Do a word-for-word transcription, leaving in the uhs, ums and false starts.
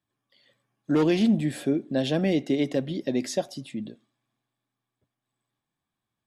L'origine du feu n'a jamais été établie avec certitude.